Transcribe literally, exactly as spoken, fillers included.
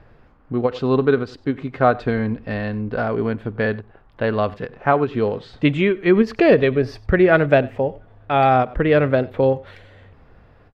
We watched a little bit of a spooky cartoon and uh, we went for bed. They loved it. How was yours? Did you? It was good. It was pretty uneventful. Uh, pretty uneventful.